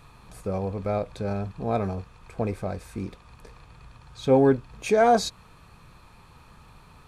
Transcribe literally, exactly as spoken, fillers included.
though, of about, uh, well, I don't know, twenty-five feet. So we're just